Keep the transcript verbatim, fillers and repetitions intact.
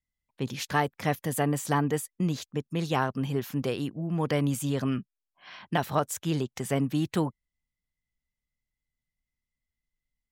will die Streitkräfte seines Landes nicht mit Milliardenhilfen der E U modernisieren. Nawrotzki legte sein Veto